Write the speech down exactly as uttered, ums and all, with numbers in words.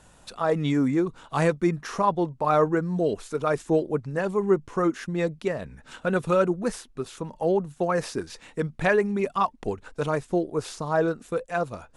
I knew you. I have been troubled by a remorse that I thought would never reproach me again, and have heard whispers from old voices, impelling me upward, that I thought were silent for ever.